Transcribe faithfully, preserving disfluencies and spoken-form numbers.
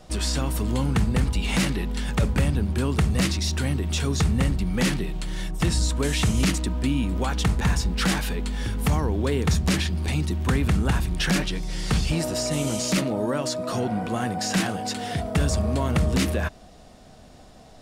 Herself alone and empty-handed, abandoned building that she's stranded, chosen and demanded. This is where she needs to be, watching passing traffic. Far away expression painted, brave and laughing, tragic. He's the same and somewhere else in cold and blinding silence. Doesn't wanna leave the